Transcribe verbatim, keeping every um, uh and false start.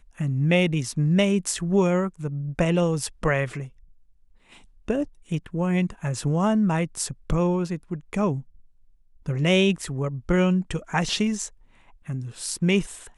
and made his mates work the bellows bravely. But it went as one might suppose it would go. The legs were burned to ashes, and the smith